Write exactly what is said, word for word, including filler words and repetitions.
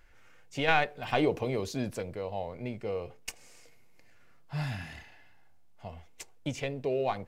其他还有朋友是整个吼那个，唉，好一千多万，